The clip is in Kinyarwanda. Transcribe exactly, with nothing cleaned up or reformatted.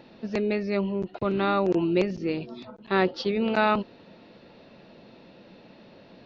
Nakuze meze nkuko nawe umeze ntakibi mwankoreye